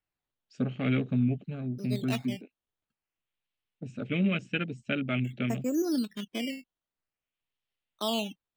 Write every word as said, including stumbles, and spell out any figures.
الصراحة اللي هو كان مقنع وكان كويس للآخر. جدًا. بس أفلامه مؤثّرة بالسلب على المجتمع. فاكر له لمّا كان طالع آه.